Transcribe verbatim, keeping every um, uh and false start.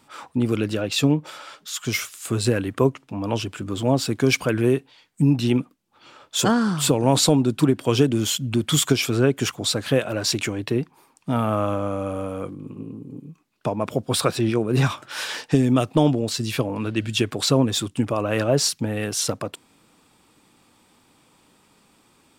au niveau de la direction, ce que je faisais à l'époque, bon, maintenant j'ai plus besoin, c'est que je prélevais une dîme sur, ah. sur l'ensemble de tous les projets, de, de tout ce que je faisais, que je consacrais à la sécurité, euh, par ma propre stratégie, on va dire. Et maintenant, bon, c'est différent. On a des budgets pour ça, on est soutenu par l'A R S, mais ça n'a pas tout.